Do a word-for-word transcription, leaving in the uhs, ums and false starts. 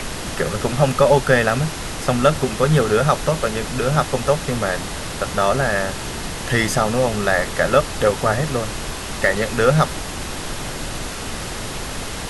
kiểu nó cũng không có ok lắm ấy. Xong lớp cũng có nhiều đứa học tốt và những đứa học không tốt, nhưng mà đợt đó là thi xong đúng không, là cả lớp đều qua hết luôn, cả những đứa học